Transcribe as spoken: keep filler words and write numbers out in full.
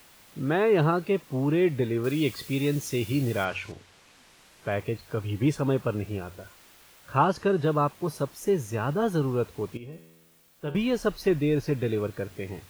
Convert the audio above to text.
मैं यहाँ के पूरे डिलीवरी एक्सपीरियंस से ही निराश हूँ। पैकेज कभी भी समय पर नहीं आता, खासकर जब आपको सबसे ज्यादा जरूरत होती है, तभी ये सबसे देर से डिलीवर करते हैं।